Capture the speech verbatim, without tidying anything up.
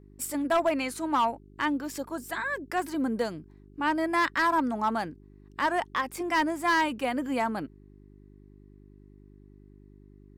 जों दावबायनाय समाव आं गोसोखौ जा गाज्रि मोनदों मानोना आराम नङामोन आरो आथिं गानो जायगायानो गैयामोन।